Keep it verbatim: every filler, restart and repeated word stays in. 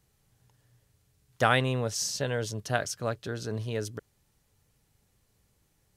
dining with sinners and tax collectors, and he has